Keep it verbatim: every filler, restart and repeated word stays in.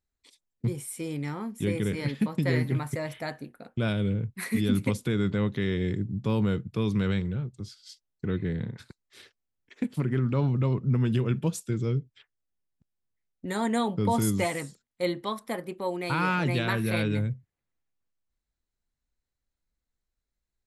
Y sí, ¿no? Yo Sí, creo, sí, el póster yo es creo, demasiado estático. claro. Y el poste de tengo que, todo me, todos me ven, ¿no? Entonces, creo que, porque no, no, no me llevo el poste, ¿sabes? No, no, un póster. Entonces, El póster tipo una, i- ah, una ya, ya, ya. imagen.